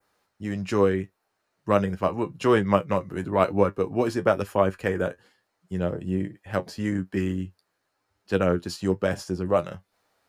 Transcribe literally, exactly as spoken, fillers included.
you enjoy running the five? Well, joy might not be the right word, but what is it about the five K that, you know, you helps you be, I don't know, just your best as a runner?